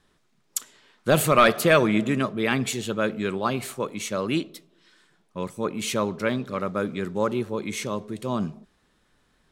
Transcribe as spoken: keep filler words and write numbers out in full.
Therefore I tell you, do not be anxious about your life, what you shall eat, or what you shall drink, or about your body, what you shall put on.